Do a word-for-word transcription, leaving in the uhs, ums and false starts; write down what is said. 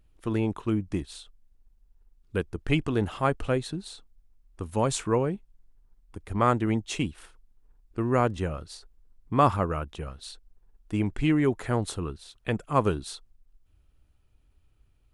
fully include this: let the people in high places, the Viceroy, the Commander-in-Chief, the Rajas, Maharajas, the Imperial Councillors, and others